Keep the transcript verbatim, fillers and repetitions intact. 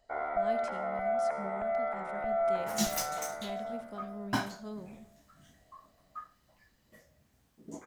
nineteen means more than ever it did, now that we've got a real home.